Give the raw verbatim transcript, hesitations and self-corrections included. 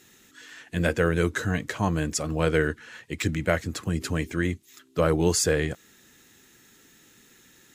and that there are no current comments on whether it could be back in twenty twenty-three, though I will say